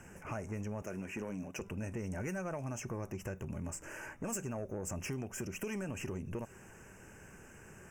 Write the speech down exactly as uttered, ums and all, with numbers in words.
はい、源氏物語のヒロインをちょっとね、例に挙げながらお話を伺っていきたいと思います。山崎直子さん注目する一人目のヒロイン、どな